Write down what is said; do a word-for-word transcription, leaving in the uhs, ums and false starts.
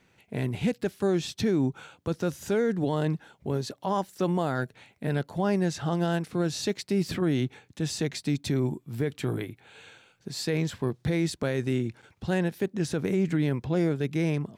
and hit the first two, but the third one was off the mark, and Aquinas hung on for a sixty-three to sixty-two victory. The Saints were paced by the Planet Fitness of Adrian player of the game,